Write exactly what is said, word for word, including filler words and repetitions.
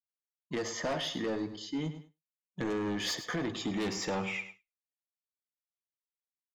Et S C H, il est avec qui? Euh, je sais plus avec qui il est S C H.